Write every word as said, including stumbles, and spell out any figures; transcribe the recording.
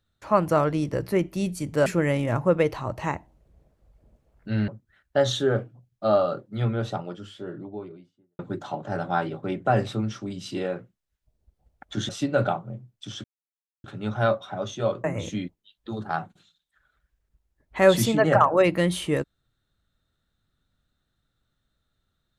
创造力的最低级的技术人员会被淘汰。嗯，但是呃，你有没有想过，就是如果有一些人会淘汰的话，也会诞生出一些就是新的岗位，就是肯定还要还要需要对，去督它，还有去新的岗训练它。位跟学